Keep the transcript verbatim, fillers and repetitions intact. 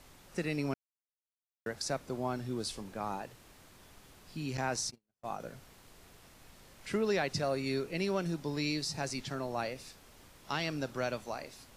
did anyone except the one who is from God. He has seen the Father. Truly I tell you, anyone who believes has eternal life. I am the bread of life.